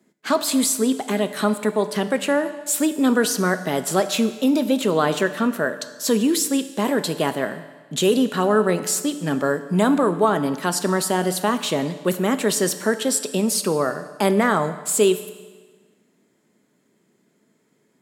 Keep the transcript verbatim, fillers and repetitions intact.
Helps you sleep at a comfortable temperature? Sleep Number smart beds let you individualize your comfort, so you sleep better together. J D Power ranks Sleep Number number one in customer satisfaction with mattresses purchased in-store. And now, save